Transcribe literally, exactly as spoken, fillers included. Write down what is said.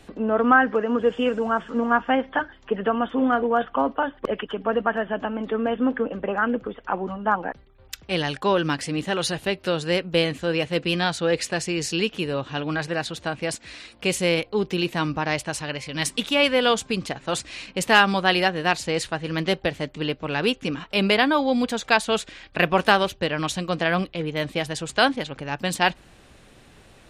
normal, podemos decir, dunha, nunha festa que te tomas unha, dúas copas e que che pode pasar exactamente o mesmo que empregando pois, a burundanga. El alcohol maximiza los efectos de benzodiazepinas o éxtasis líquido, algunas de las sustancias que se utilizan para estas agresiones. ¿Y qué hay de los pinchazos? Esta modalidad de darse es fácilmente perceptible por la víctima. En verano hubo muchos casos reportados, pero no se encontraron evidencias de sustancias, lo que da a pensar